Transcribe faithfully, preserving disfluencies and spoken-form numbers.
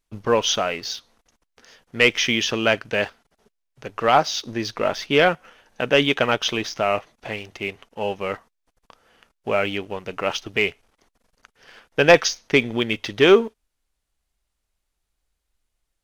brush size. Make sure you select the the grass, this grass here, and then you can actually start painting over where you want the grass to be. The next thing we need to do